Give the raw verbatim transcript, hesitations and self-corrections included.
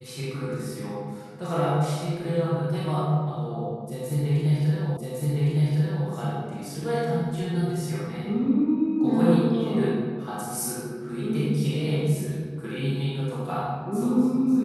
してくるんですよ。だからしてくれるので、まあ、あの、全然できない人でも全然できない人でも分かるっていう、それぐらい単純なんですよね。うーん、なるここにほど。入れる、外す、拭いてきれいにする、クリーニングとか、うーそうそう、ん。そう